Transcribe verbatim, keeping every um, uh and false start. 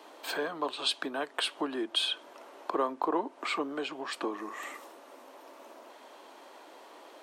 Fer amb els espinacs bullits, però en cru són més gustosos.